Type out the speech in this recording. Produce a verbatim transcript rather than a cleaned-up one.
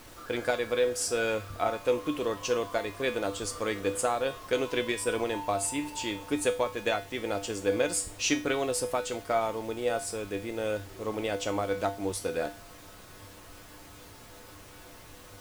prin care vrem să arătăm tuturor celor care cred în acest proiect de țară că nu trebuie să rămânem pasivi, ci cât se poate de activi în acest demers și împreună să facem ca România să devină România cea mare de acum o sută de ani.